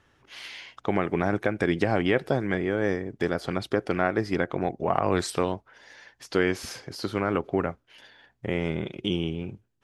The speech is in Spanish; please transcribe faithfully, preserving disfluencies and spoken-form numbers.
como algunas alcantarillas abiertas en medio de, de las zonas peatonales y era como, wow, esto, esto es, esto es una locura. Eh, y